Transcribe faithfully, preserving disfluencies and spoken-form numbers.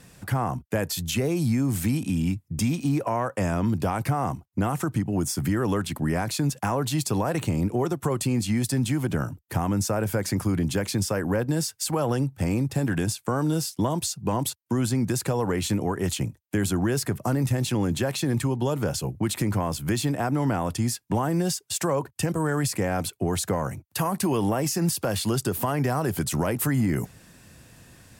Com. That's J U V E D E R M dot com. Not for people with severe allergic reactions, allergies to lidocaine, or the proteins used in Juvederm. Common side effects include injection site redness, swelling, pain, tenderness, firmness, lumps, bumps, bruising, discoloration, or itching. There's a risk of unintentional injection into a blood vessel, which can cause vision abnormalities, blindness, stroke, temporary scabs, or scarring. Talk to a licensed specialist to find out if it's right for you.